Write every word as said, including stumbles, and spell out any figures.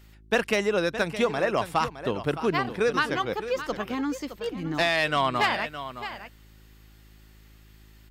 Perché gliel'ho detto perché anch'io, ma lei lo ha fatto, per cui non credo ma sia non capisco perché non si fidino. Eh no, no, eh, no, no.